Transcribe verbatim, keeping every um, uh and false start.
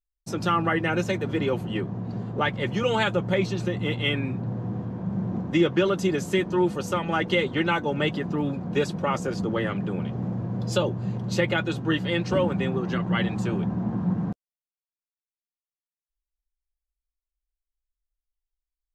Sometime right now, this ain't the video for you. Like, if you don't have the patience to, in, in the ability to sit through for something like that, you're not gonna make it through this process the way I'm doing it. So check out this brief intro and then we'll jump right into it.